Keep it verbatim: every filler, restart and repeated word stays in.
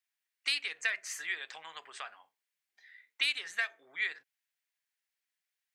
第一点在十月的通通都不算哦。第一点是在五月的